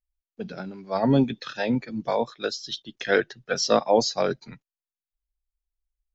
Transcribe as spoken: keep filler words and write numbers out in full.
Mit einem warmen Getränk im Bauch lässt sich die Kälte besser aushalten.